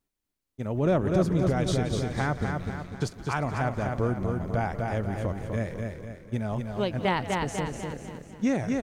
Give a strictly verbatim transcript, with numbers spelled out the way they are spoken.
You know, whatever. It doesn't mean bad shit doesn't happen. Just, just I don't have that burden on my back every fucking day. You know, like that specific. Yeah.